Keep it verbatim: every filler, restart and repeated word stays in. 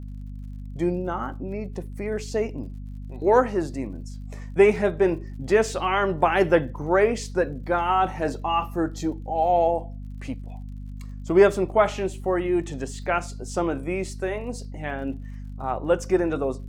do not need to fear Satan or his demons. They have been disarmed by the grace that God has offered to all people. So we have some questions for you to discuss some of these things, and uh, let's get into those